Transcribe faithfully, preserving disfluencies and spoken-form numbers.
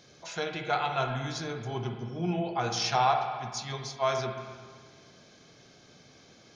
sorgfältiger Analyse wurde Bruno als Schad beziehungsweise